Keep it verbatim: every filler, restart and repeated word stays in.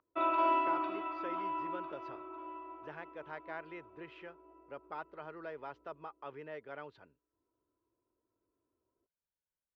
काप्लिक शैली जीवन्त छ, जहाँ कथाकारले दृश्य र पात्रहरूलाई वास्तवमा अभिनय गराउँछन्।